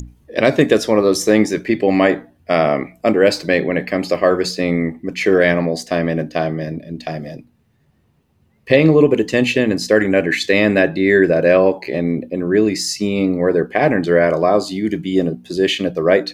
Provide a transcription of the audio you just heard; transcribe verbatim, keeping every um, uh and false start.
And I think that's one of those things that people might um, underestimate when it comes to harvesting mature animals time in and time in and time in. Paying a little bit of attention and starting to understand that deer, that elk, and, and really seeing where their patterns are at allows you to be in a position at the right